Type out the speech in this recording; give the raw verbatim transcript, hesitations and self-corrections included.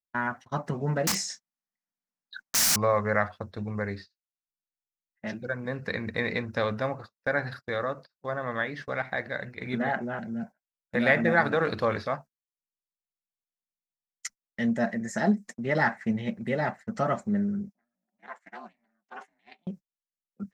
في خط هجوم باريس. الله، بيلعب في خط هجوم باريس. حلو. المشكلة إن أنت إن إن أنت قدامك ثلاث اختيارات وأنا ما معيش ولا حاجة أج- أجيب منها. لا لا لا لا اللعيب ده بيلعب في لا الدوري الإيطالي صح؟ انت انت سألت بيلعب في نهائي، بيلعب في طرف من بيلعب في دوري من طرف النهائي.